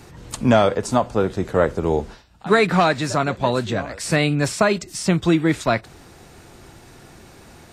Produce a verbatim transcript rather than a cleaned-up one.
No, it's not politically correct at all. Greg Hodge is unapologetic, saying the site simply reflects